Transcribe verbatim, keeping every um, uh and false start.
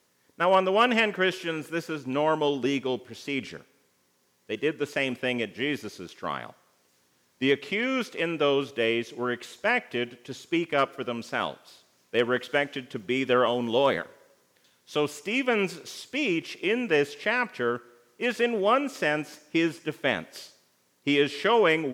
Now, on the one hand, Christians, this is normal legal procedure. They did the same thing at Jesus' trial. The accused in those days were expected to speak up for themselves. They were expected to be their own lawyer. So Stephen's speech in this chapter is in one sense his defense. He is showing